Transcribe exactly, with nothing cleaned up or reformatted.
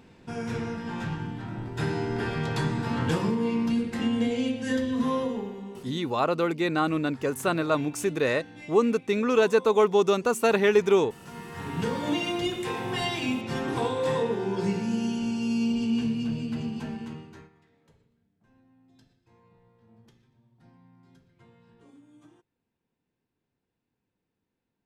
ಈ ವಾರದೊಳ್ಗೆ ನಾನು ನನ್ ಕೆಲ್ಸನೆಲ್ಲ ಮುಗ್ಸಿದ್ರೆ ಒಂದ್ ತಿಂಗ್ಳು ರಜೆ ತಗೊಳ್ಬೋದು ಅಂತ ಸರ್ ಹೇಳಿದ್ರು.